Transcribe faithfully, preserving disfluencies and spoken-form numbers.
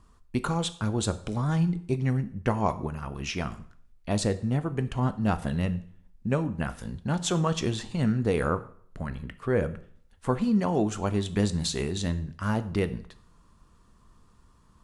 because I was a blind, ignorant dog when I was young, as had never been taught nothing and knowed nothing, not so much as him there, pointing to Crib, for he knows what his business is, and I didn't.